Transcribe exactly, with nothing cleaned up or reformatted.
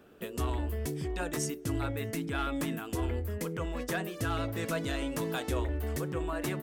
Dengo, dari situ ngabedi jamina ngong, oto mojani da beba jaingo kajo, oto maria